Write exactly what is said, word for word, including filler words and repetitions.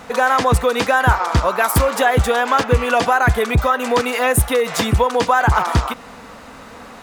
Ghana Moscow ni Ghana. Oga soja ejo e ma gbe mi lo para ke mi kon ni mo ni S K G bo mo para.